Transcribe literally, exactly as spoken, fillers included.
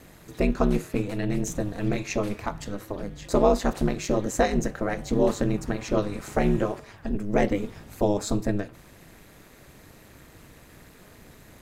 Think on your feet in an instant and make sure you capture the footage. So whilst you have to make sure the settings are correct, you also need to make sure that you're framed up and ready for something that